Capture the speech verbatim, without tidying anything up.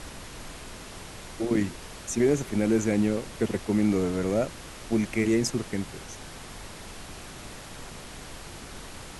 Uy, si vienes a finales de año, te recomiendo de verdad Pulquería Insurgentes.